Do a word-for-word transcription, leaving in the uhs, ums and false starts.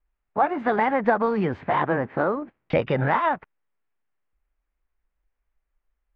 What is the letter W's favorite food? Chicken wrap.